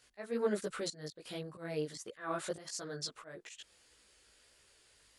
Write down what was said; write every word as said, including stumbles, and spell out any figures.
Every one of the prisoners became grave as the hour for their summons approached.